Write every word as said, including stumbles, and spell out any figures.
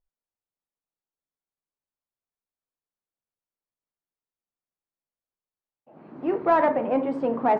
You brought up an interesting question.